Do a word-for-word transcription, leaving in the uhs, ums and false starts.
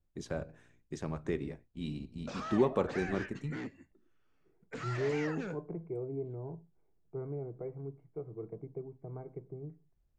esa, esa materia. Y, y, y tú, aparte de marketing, Yo, otro que odie, no. Pero mira, me parece muy chistoso porque a ti te gusta marketing